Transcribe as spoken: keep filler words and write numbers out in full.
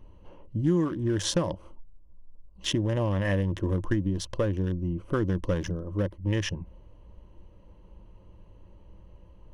You're yourself," she went on, adding to her previous pleasure the further pleasure of recognition.